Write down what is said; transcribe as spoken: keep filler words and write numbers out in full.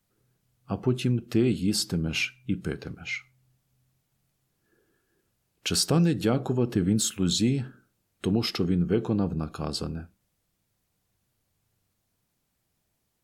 а потім ти їстимеш і питимеш. Чи стане дякувати він слузі, тому що він виконав наказане?